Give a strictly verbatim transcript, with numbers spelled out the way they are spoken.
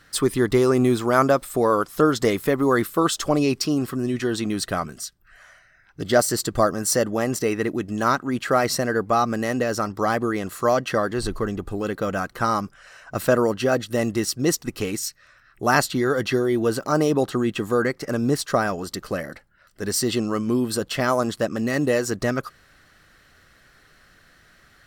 with your daily news roundup for Thursday, February first, twenty eighteen from the New Jersey News Commons. The Justice Department said Wednesday that it would not retry Senator Bob Menendez on bribery and fraud charges, according to Politico dot com. A federal judge then dismissed the case. Last year, a jury was unable to reach a verdict and a mistrial was declared. The decision removes a challenge that Menendez, a Democrat,